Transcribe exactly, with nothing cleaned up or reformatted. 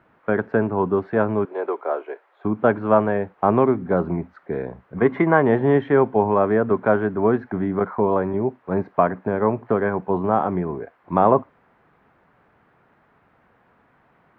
percent ho dosiahnuť nedokáže. Sú tzv. Anorgazmické. Väčšina nežnejšieho pohlavia dokáže dôjsť k vyvrcholeniu len s partnerom, ktorého pozná a miluje. Málo